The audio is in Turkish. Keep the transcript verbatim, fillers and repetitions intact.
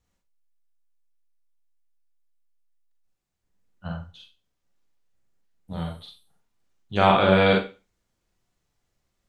Evet. Evet. Ya, e,